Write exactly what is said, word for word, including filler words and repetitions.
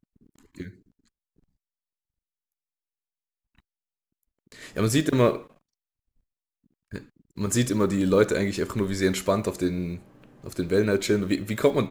Okay. Ja, man sieht immer, man sieht immer die Leute eigentlich einfach nur, wie sie entspannt auf den, auf den Wellen halt chillen. Wie, wie kommt man